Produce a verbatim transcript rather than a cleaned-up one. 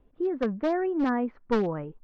He is a very nice boy.